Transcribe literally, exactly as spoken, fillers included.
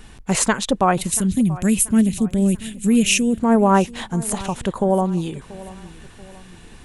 I snatched a bite of something, embraced my little boy, reassured my wife, and set off to call on you.